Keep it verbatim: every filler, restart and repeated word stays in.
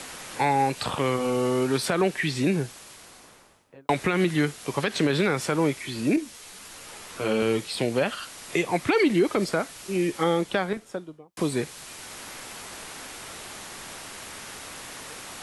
entre euh, le salon cuisine, en plein milieu. Donc en fait, j'imagine un salon et cuisine euh, qui sont ouverts, et en plein milieu, comme ça, un carré de salle de bain posé.